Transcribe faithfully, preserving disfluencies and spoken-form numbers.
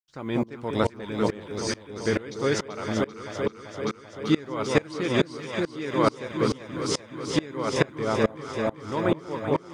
Justamente por las telenovelas, pero esto es para mí. Quiero hacer series, quiero hacer películas, quiero hacer teatro, no me importa.